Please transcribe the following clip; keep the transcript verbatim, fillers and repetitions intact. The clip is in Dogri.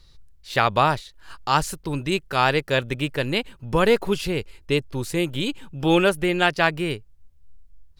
शाबाश, अस तुं'दी कार्यकर्दगी कन्नै बड़े खुश हे ते तुसें गी बोनस देना चाह्‌गे।